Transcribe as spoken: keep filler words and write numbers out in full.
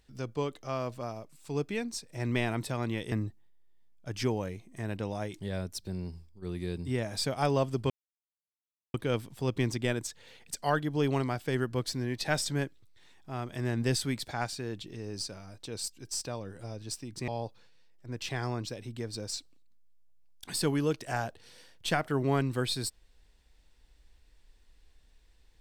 the book of uh, Philippians, and man, I'm telling you, in a joy and a delight. Yeah, it's been really good. Yeah, so I love the book book of Philippians. Again, it's it's arguably one of my favorite books in the New Testament. Um, and then this week's passage is uh, just, it's stellar. Uh, just the example and the challenge that he gives us. So we looked at chapter one, verses